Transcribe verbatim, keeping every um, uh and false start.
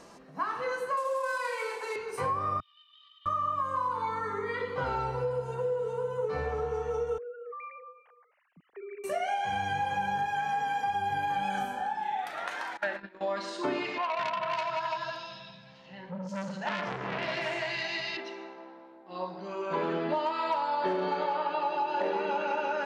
That is the way things are now. And your sweetheart sends the message of goodbye.